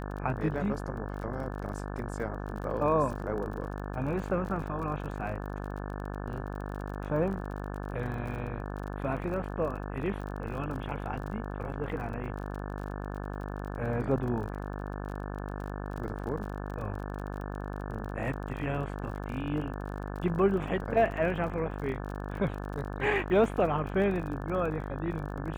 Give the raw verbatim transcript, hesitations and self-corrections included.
هي عديت لعبة دي. اصلا محتواها بتاع ستين ساعة، كنت اول بس اه في الاول برضه. انا لسه مثلا في اول عشر ساعات، مم. فاهم؟ آه فكده يا اسطى قرفت اللي هو انا مش عارف اعدي، فرحت داخل على ايه؟ آه ايه جاد وور. جود اوف وور. اه لعبت فيها يا اسطى كتير، جيت برضه في حته حلو. انا مش عارف اروح فين. يا اسطى انا حرفيا اللي بيقعد يخليني ما بيجيش